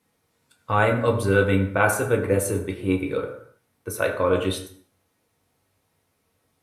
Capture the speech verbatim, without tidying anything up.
I'm observing passive aggressive behavior, the psychologist